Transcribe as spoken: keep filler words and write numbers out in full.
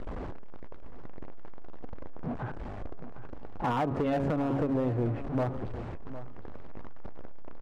Ah, tem essa não também, velho.